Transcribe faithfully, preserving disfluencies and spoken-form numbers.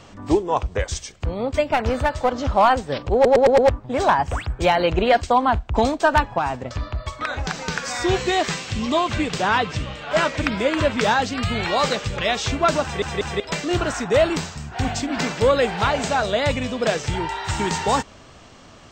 do Nordeste. Um tem camisa cor-de-rosa, o, o, o, o lilás. E a alegria toma conta da quadra. Super novidade! É a primeira viagem do Water Fresh, o Água Fresca. Lembra-se dele? O time de vôlei mais alegre do Brasil. Que o esporte